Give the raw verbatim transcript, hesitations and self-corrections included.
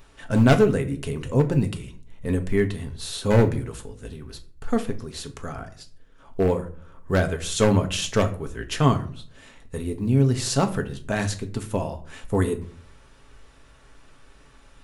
Another lady came to open the gate and appeared to him so beautiful that he was perfectly surprised, or rather so much struck with her charms, that he had nearly suffered his basket to fall, for he had